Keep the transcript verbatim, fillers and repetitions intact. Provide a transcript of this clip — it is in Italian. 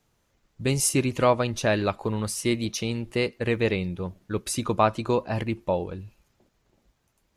Ben si ritrova in cella con uno sedicente reverendo, lo psicopatico Harry Powell.